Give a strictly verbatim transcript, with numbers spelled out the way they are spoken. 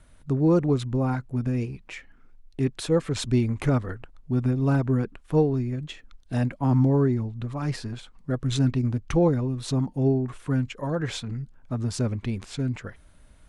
The wood was black with age, its surface being covered with elaborate foliage and armorial devices representing the toil of some old French artisan of the seventeenth century.